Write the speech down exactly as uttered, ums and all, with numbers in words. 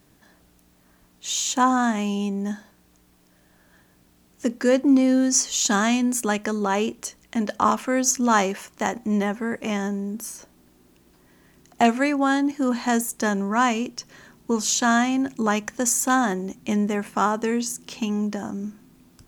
Shine. The good news shines like a light and offers life that never ends. Everyone who has done right will shine like the sun in their Father's kingdom.